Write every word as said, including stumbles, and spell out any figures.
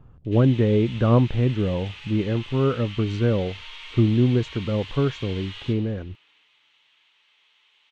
One day, Dom Pedro, the Emperor of Brazil, who knew Mister Bell personally, came in.